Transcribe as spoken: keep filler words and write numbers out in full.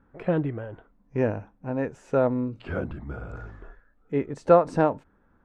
Candyman. Yeah, and it's um. Candyman. It, it starts out